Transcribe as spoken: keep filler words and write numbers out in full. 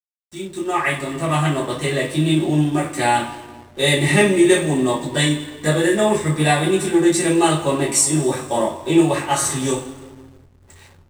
diintu noocay doontaba ha noqotay laakiin in uu markaa hami lebu noqday dabadeedna wuxuu bilaabay ninkii loo jiray Malcolm X inuu wax qoro inuu wax akhriyo